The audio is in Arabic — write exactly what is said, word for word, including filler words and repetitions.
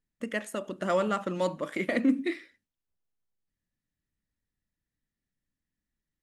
دي كارثة، وكنت هولع في المطبخ يعني.